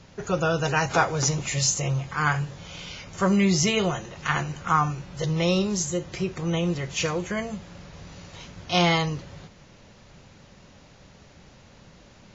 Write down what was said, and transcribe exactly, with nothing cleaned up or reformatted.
though that I thought was interesting on from New Zealand on um, the names that people name their children, and